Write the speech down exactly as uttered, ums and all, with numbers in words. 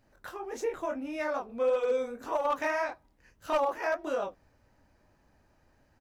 เขาไม่ใช่คนเหี้ยหรอกมึงเขาแค่เขาแค่เบื่อ